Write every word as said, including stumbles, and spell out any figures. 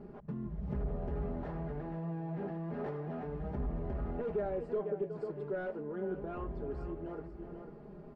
Hey guys, don't forget to subscribe and ring the bell to receive notifications.